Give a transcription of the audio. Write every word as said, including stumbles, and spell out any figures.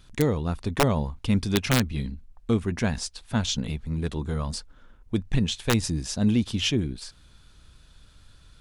Girl after girl came to the tribune, overdressed, fashion-aping little girls, with pinched faces and leaky shoes.